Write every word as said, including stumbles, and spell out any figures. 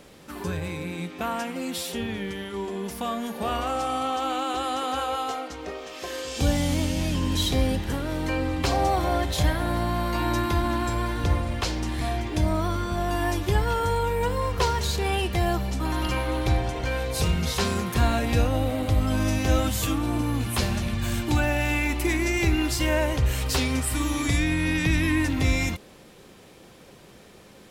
灰白事物芳华，为谁捧过茶？我又入过谁的画？今生他悠悠数载，未停歇，倾诉于